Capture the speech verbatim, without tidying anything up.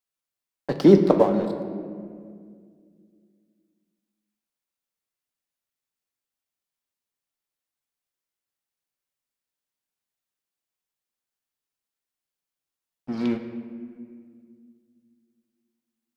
أكيد طبعًا. اهم.